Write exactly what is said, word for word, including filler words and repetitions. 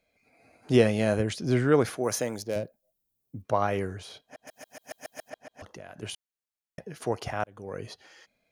Yeah, yeah, there's there's really four things that buyers looked at. There's four categories.